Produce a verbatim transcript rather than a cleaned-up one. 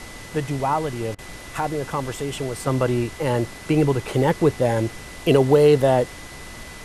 the duality of having a conversation with somebody and being able to connect with them in a way that